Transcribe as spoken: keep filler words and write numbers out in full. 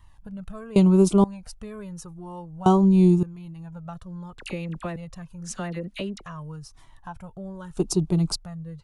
But Napoleon, with his long experience of war, well knew the meaning of a battle not gained by the attacking side in eight hours, after all efforts had been expended.